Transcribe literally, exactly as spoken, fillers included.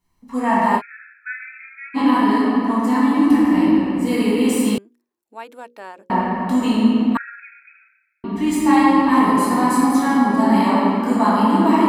आरो रंजानायनि थाखाय, जेरै रेसिं, वाइटवाटार, टुरिं, फ्रीस्टाइल आरो सरासनस्रा रंजानायाव गोबाङैनो बाहायजायो।